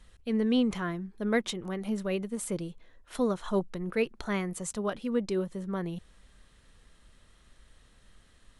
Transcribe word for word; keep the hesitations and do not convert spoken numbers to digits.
In the meantime, the merchant went his way to the city, full of hope and great plans as to what he would do with his money.